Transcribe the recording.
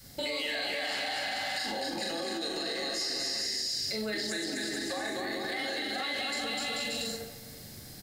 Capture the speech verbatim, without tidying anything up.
It was